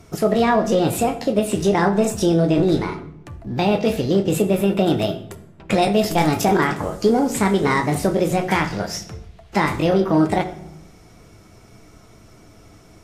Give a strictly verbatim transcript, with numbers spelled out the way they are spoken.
sobre a audiência que decidirá o destino de Nina. Beto e Felipe se desentendem. Kleber garante a Marco que não sabe nada sobre Zé Carlos. Tadeu encontra